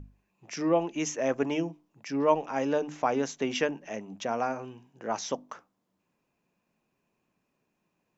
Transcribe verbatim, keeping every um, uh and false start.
Jurong East Avenue, Jurong Island Fire Station and Jalan Rasok.